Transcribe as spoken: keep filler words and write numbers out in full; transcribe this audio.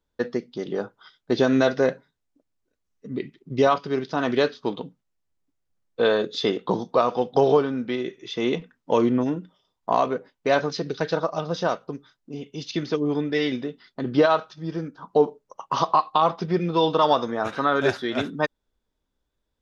tek geliyor. Geçenlerde bir, bir artı bir bir tane bilet buldum. Ee, şey Go- Go- Gogol'ün bir şeyi oyununun. Abi bir arkadaşa birkaç arka- arkadaşa attım. Hiç kimse uygun değildi. Yani bir artı birin o a- a- artı birini dolduramadım yani. Sana öyle söyleyeyim.